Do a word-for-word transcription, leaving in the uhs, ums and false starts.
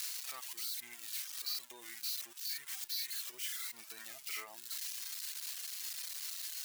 Також змінять посадові інструкції в усіх точках надання державних